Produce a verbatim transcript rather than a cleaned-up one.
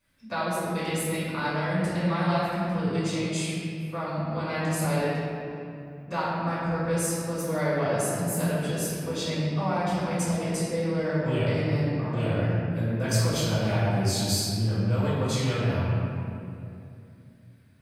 That was the biggest thing I learned, and my life completely changed from when I decided that my purpose was where I was instead of just wishing, "Oh, I can't wait till I get to Baylor or Yeah. A&M or Yeah, whatever." and the next question I have is just, you know, knowing what you know now